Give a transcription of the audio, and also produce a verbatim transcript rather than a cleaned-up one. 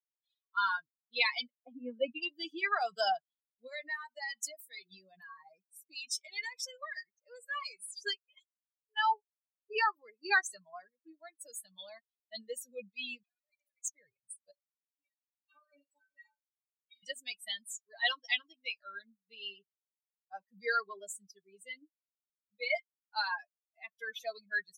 Um, yeah, and you know, they gave the hero the "we're not that different, you and I" speech, and it actually worked. It was nice. She's like, no, we are we are similar. If we weren't so similar, then this would be a very different experience. But it doesn't make sense. I don't. I don't think they earned the uh, Kuvira will listen to reason bit uh, after showing her just